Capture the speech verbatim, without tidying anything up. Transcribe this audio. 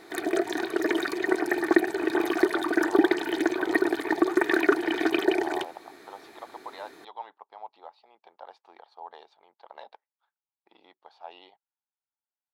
Pero sí creo que podría yo con mi propia motivación intentar estudiar sobre eso en internet y pues ahí